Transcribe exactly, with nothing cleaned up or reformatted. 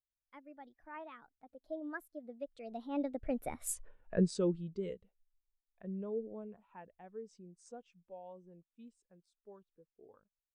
Everybody cried out that the king must give the victor in the hand of the princess. And so he did. And no one had ever seen such balls and feasts and sports before.